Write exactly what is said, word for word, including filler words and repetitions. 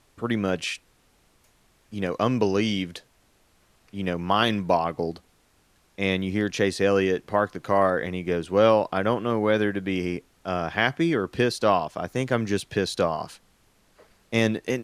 pretty much, you know, unbelieved, you know, mind-boggled. And you hear Chase Elliott park the car, and he goes, well, I don't know whether to be uh, happy or pissed off. I think I'm just pissed off. And, and